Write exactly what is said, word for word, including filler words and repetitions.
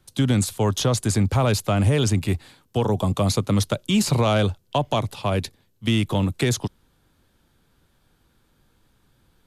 Students for Justice in Palestine Helsinki porukan kanssa tämmöistä Israel Apartheid-viikon keskustelua.